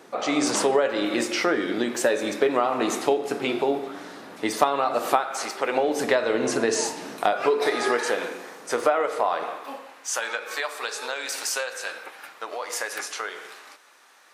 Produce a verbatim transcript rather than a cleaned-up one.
Jesus already is true. Luke says he's been around, he's talked to people, he's found out the facts, he's put them all together into this uh, book that he's written to verify, so that Theophilus knows for certain that what he says is true.